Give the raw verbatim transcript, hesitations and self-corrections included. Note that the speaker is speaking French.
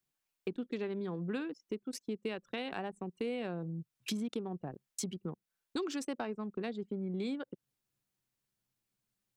Et tout ce que j'avais mis en bleu, c'était tout ce qui était attrait à la santé euh, physique et mentale, typiquement. Donc, je sais par exemple que là, j'ai fini le livre.